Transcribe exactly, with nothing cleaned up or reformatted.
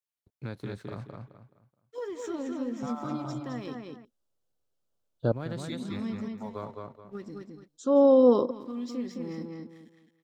のやつですか？そうですそうですそうです。そこに行きたい。じゃあ前田シリーズですね。動画が。そう、楽しいですね。